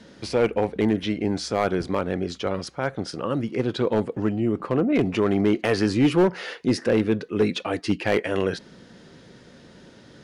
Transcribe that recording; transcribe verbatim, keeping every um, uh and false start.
Episode of Energy Insiders. My name is Giles Parkinson. I'm the editor of Renew Economy, and joining me, as is usual, is David Leach, I T K analyst.